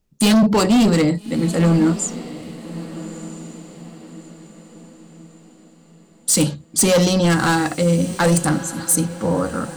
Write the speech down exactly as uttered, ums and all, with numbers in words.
tiempo libre de mis alumnos. Sí, sí, en línea a, eh, a distancia, sí, por,